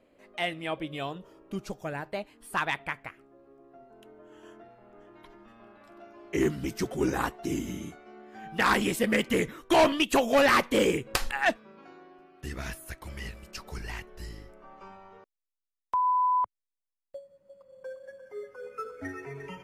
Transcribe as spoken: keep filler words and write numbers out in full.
En mi opinión, tu chocolate sabe a caca. En mi chocolate. ¡Nadie se mete con mi chocolate! Te vas a comer mi chocolate.